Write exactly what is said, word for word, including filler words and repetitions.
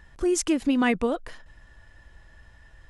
Please give me my book.